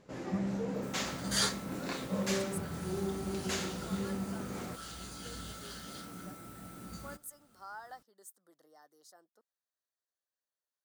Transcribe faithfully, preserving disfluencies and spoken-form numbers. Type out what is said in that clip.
ಮನ್ಸಿಗೆ ಭಾಳ ಹಿಡಿಸ್ತು ಬಿಡ್ರಿ ಆ ದೇಶ ಅಂತೂ.